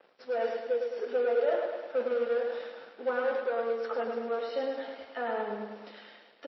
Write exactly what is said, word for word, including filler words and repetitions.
was this Veleda for the Wild Rose cleansing lotion. Um,